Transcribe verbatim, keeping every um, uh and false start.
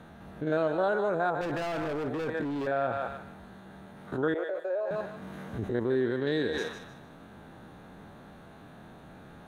Now, right about halfway down, it would get the uh, rate of sale. You can believe it made it.